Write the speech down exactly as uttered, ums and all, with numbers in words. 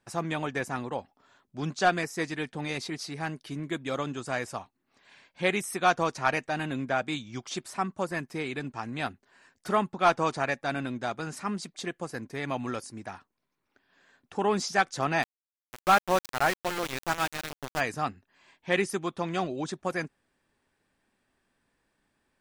다섯 명을 대상으로 문자 메시지를 통해 실시한 긴급 여론조사에서 해리스가 더 잘했다는 응답이 육십삼 퍼센트에 이른 반면 트럼프가 더 잘했다는 응답은 삼십칠 퍼센트에 머물렀습니다. 토론 시작 전에 누가 더 잘할 걸로 예상하냐는 조사에선 해리스 부통령 오십 퍼센트